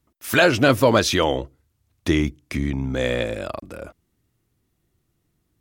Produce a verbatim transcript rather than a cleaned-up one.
Flash d'information. T'es qu'une merde.